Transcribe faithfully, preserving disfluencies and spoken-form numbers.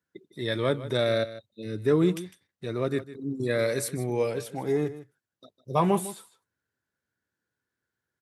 يا الواد ده دوي، يا الواد التاني اسمه اسمه ايه؟ راموس.